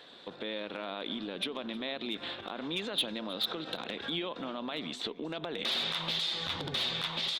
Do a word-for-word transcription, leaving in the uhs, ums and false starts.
Per uh, il giovane Merli Armisa ci andiamo ad ascoltare Io non ho mai visto una balena.